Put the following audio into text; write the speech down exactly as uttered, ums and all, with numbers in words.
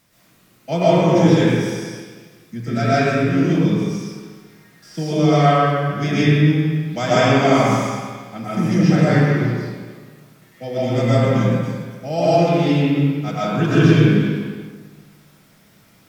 Other projects utilizing renewables, solar, wind, biomass, and future hydrogen for the development, all aimed at bridging